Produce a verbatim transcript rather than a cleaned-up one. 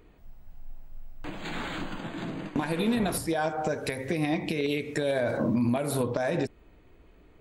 माहिरीन नफ्सियात कहते हैं कि एक मर्ज होता है